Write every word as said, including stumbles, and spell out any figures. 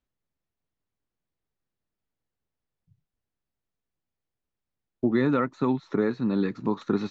Jugué Dark Souls tres en el Xbox trescientos